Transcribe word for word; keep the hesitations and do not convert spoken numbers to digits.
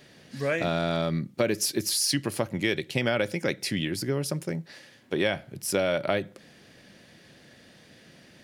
Right. Um, but it's it's super fucking good. It came out, I think, like two years ago or something. But yeah, it's uh, I